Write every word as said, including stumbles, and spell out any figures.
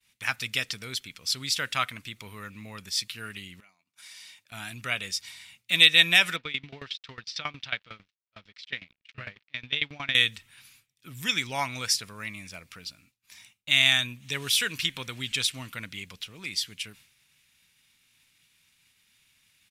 have to get to those people. So we start talking to people who are in more the security realm, uh, and Brett is, and it inevitably morphs towards some type of, of exchange, right? And they wanted a really long list of Iranians out of prison. And there were certain people that we just weren't going to be able to release, which are